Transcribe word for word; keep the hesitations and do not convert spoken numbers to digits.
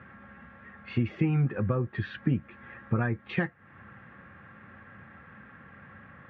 She seemed about to speak, but I checked